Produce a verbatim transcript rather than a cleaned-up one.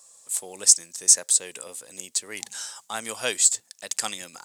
for listening to this episode of A Need to Read. I'm your host, Ed Cunningham,